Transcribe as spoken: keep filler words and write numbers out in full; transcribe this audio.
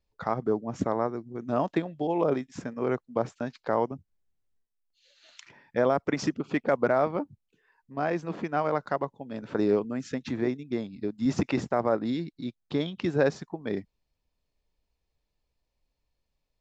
carbo, alguma salada. Não, tem um bolo ali de cenoura com bastante calda. Ela, a princípio, fica brava, mas no final ela acaba comendo. Falei, eu não incentivei ninguém. Eu disse que estava ali e quem quisesse comer.